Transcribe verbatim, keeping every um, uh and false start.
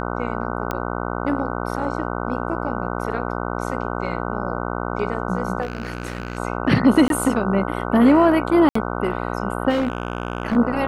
でなんかでも最初みっかかんが辛くすぎてもう離脱したくなっちゃうんですよ。ですよね。何もできないって実際考えら